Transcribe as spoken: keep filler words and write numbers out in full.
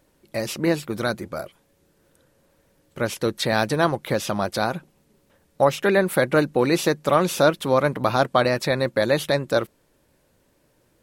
SBS Gujarati પર પ્રસ્તુત છે આજના મુખ્ય સમાચાર. ઓસ્ટ્રેલિયન ફેડરલ પોલીસે ત્રણ સર્ચ વોરંટ બહાર પાડ્યા છે અને પેલેસ્ટાઇન તરફ